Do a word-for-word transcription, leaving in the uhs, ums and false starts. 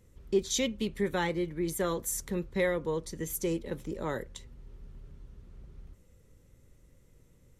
It should be provided results comparable to the state of the art.